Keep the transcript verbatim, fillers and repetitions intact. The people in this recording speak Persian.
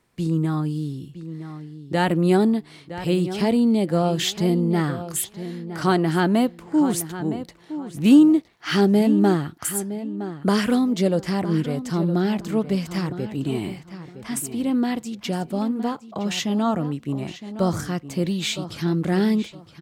بینایی. در میان پیکری نگاشته نغز، کان همه پوست بود وین همه مغز. بهرام جلوتر میره تا مرد رو بهتر ببینه. تصویر مردی جوان و آشنا رو میبینه با خط ریشی کمرنگ